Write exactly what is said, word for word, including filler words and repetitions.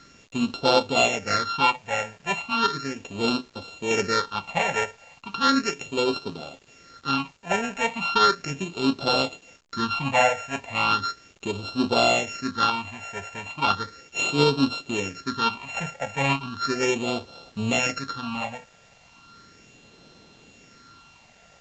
He twelve dollar membership, then this year is a great, affordable alternative to kind of get close to that. And always like to start getting A PAC, give some balls to the parents, give us the balls to the brothers and sisters, whoever, share these stories, because it's just a very enjoyable, magical moment